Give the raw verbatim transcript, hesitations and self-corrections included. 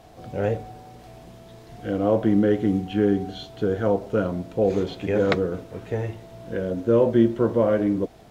All right. And I'll be making jigs to help them pull this together. Yep. Okay. And they'll be providing the